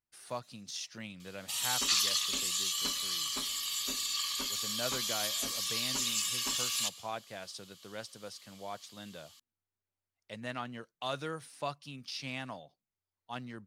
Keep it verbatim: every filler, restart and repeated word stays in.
fucking stream that I have to guess that they did for free, with another guy abandoning his personal podcast so that the rest of us can watch Linda. And then on your other fucking channel, on your